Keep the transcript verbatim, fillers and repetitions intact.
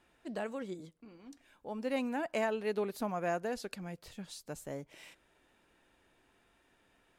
Där vår hy. Mm. Och om det regnar eller är dåligt sommarväder så kan man ju trösta sig.